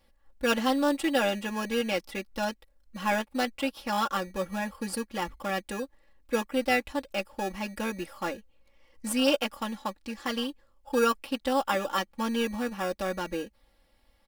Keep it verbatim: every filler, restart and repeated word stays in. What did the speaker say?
প্ৰধানমন্ত্ৰী নৰেন্দ্ৰ মোদীৰ নেতৃত্বত ভাৰত মাতৃক সেৱা আগবঢ়োৱাৰ সুযোগ লাভ কৰাটো প্ৰকৃতাৰ্থত এক সৌভাগ্যৰ বিষয়, যিয়ে এখন শক্তিশালী, সুৰক্ষিত আৰু আত্মনিৰ্ভৰ ভাৰতৰ বাবে